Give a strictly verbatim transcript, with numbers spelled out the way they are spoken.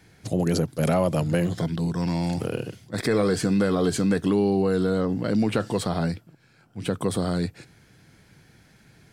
como que se esperaba también. No tan duro, no. Sí. Es que la lesión de la lesión de club, el, hay muchas cosas ahí. Muchas cosas ahí.